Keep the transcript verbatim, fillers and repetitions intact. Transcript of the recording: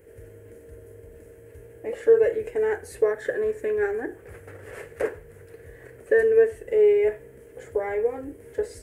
Make sure that you cannot swatch anything on there. Then with a dry one, just